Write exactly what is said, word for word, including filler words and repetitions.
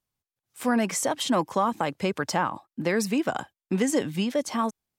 For an exceptional cloth like paper towel, there's Viva. Visit Viva Towels.